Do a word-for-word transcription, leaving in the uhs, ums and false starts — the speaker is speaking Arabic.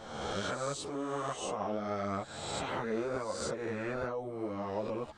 غسل نفسه على صحة جيدة وأجسام جيدة وعضلات